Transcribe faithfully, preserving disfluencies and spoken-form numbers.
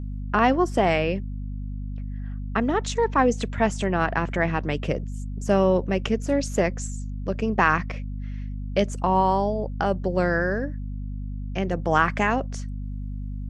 I will say, I'm not sure if I was depressed or not after I had my kids. So my kids are six. Looking back, it's all a blur and a blackout.